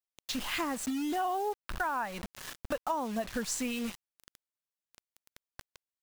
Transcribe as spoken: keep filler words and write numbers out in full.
She has no pride, but I'll let her see.